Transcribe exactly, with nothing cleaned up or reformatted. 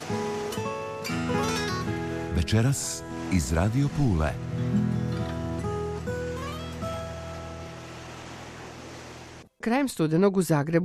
Večeras iz Radio Pule. Krajem studenog u Zagrebu